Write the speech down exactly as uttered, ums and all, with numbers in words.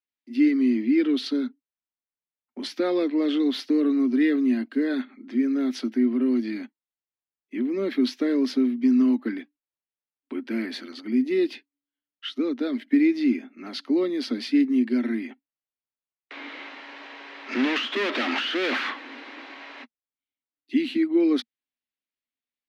эпидемии вируса, устало отложил в сторону древний А К, двенадцатый вроде, и вновь уставился в бинокль, пытаясь разглядеть, что там впереди, на склоне соседней горы. «Ну что там, шеф?» Тихий голос